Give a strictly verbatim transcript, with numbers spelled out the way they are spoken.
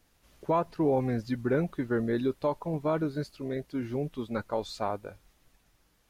Quatro homens de branco e vermelho tocam vários instrumentos juntos na calçada.